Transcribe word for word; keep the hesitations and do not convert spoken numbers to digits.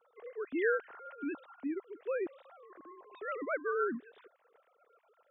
We're here in this beautiful place, surrounded by birds.